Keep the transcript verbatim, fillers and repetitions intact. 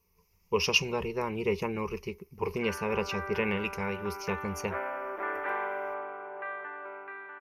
Osasungarri da nire jan neurritik burdinez aberatsak diren elikagai guztiak kentzea.